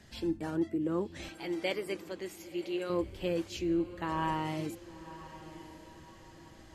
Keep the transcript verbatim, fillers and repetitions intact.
down below. And that is it for this video. Catch you guys.